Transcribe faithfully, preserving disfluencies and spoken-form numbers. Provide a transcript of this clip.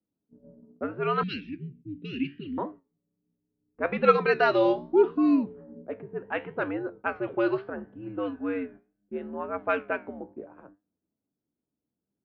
¿Vas a hacer una más? Cuadrito, ¿no? Capítulo completado. Uh-huh. Hay que ser, hay que también hacer juegos tranquilos, güey. Que no haga falta como que... Ah,